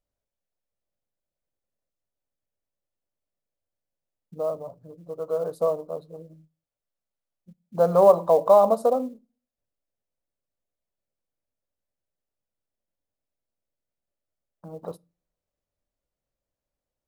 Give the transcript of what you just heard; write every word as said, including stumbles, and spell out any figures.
لا لا، ده ده, ده إثارة أصلا. ده اللي هو القوقعة مثلا. يعني